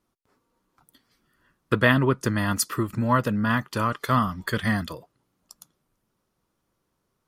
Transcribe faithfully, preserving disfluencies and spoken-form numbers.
The bandwidth demands proved more than Mac dot com could handle.